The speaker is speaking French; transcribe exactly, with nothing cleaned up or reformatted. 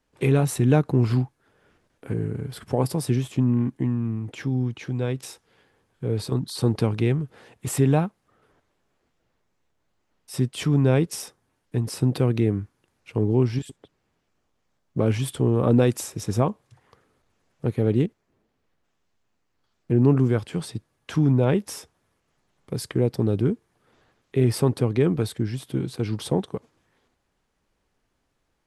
Et là, c'est là qu'on joue. Euh, parce que pour l'instant, c'est juste une, une two, two nights euh, cen- center game. Et c'est là, c'est two nights and center game. Genre, en gros, juste, bah, juste un un night, c'est c'est ça, un cavalier. Et le nom de l'ouverture, c'est two nights, parce que là, t'en as deux. Et center game, parce que juste, euh, ça joue le centre, quoi.